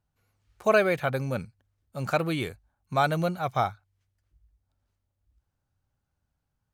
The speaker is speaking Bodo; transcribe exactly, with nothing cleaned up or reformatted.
फरायबाय थादोंमोन, ओंखारबोयो, मानोमोन आफा?